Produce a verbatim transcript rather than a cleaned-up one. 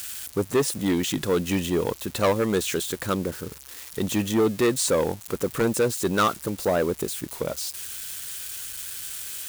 With this view she told Jijiu to tell her mistress to come to her, and Jijiu did so, but the princess did not comply with this request.